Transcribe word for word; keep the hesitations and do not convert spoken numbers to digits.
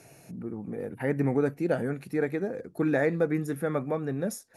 ب- الحاجات دي موجودة كتير، عيون كتيرة كده، كل عين بقى بينزل فيها مجموعة من الناس